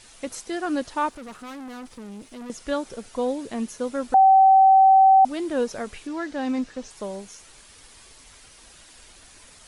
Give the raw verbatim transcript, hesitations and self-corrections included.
It stood on the top of a high mountain and is built of gold and silver bricks. Windows are pure diamond crystals.